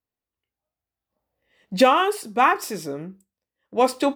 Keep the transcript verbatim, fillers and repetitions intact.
John's baptism was to